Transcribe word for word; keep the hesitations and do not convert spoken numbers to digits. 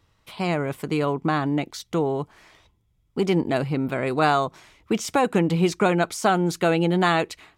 carer for the old man next door. We didn't know him very well. We'd spoken to his grown-up sons going in and out,